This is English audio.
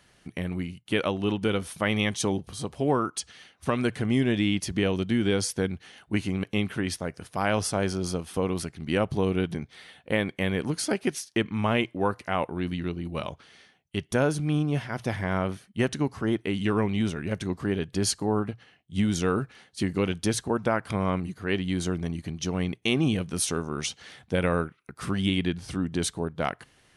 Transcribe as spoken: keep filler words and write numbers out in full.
and we get a little bit of financial support from the community to be able to do this, then we can increase like the file sizes of photos that can be uploaded. And, and, and it looks like it's, it might work out really, really well. It does mean you have to have, you have to go create a, your own user. You have to go create a Discord user. So you go to discord dot com, you create a user, and then you can join any of the servers that are created through discord dot com.